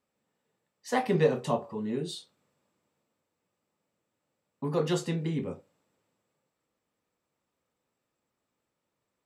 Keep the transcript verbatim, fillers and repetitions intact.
Second bit of topical news. We've got Justin Bieber.